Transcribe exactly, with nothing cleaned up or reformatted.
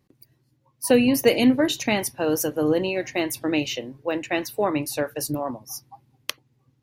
So use the inverse transpose of the linear transformation when transforming surface normals.